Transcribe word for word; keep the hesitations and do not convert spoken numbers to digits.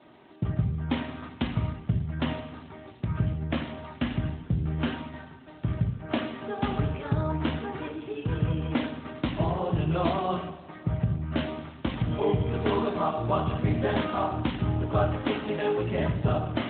Watch me stand up, the clock's ticking and we can't stop.